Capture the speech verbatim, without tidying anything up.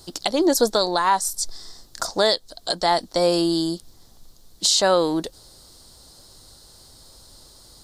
I think this was the last clip that they showed.